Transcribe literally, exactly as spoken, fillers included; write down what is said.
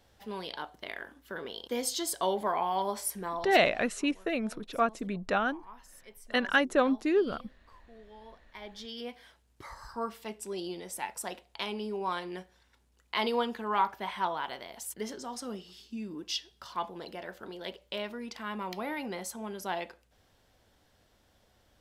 Definitely up there for me. This just overall smells. Today, I see things which ought to be done, and I don't do them. Cool, edgy, perfectly unisex. Like anyone, anyone could rock the hell out of this. This is also a huge compliment getter for me. Like every time I'm wearing this, someone is like,